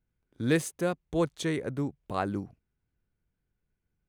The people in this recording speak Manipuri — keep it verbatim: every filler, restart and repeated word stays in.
ꯂꯤꯁꯠꯇ ꯄꯣꯠ ꯆꯩ ꯑꯗꯨ ꯄꯥꯜꯂꯨ꯫